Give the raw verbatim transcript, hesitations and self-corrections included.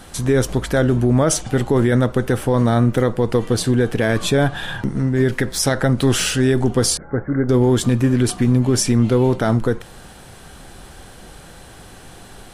Sudėjęs plokštelių bumas, pirko vieną patefoną, antrą, po to pasiūlė trečią ir, kaip sakant, už, jeigu pas, pasiūlydavau už nedidelius pinigus, imdavau tam, kad